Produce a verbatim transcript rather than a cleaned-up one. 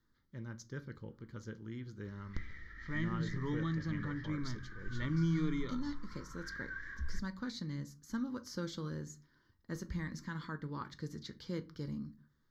And that's difficult because it leaves them friends, Romans, and countrymen. Lend me your ear. That, okay, so that's great. Because my question is, some of what social is, as a parent, is kind of hard to watch because it's your kid getting